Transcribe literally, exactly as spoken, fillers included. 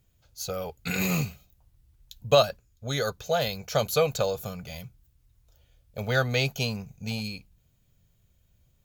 So, but we are playing Trump's own telephone game, and we're making the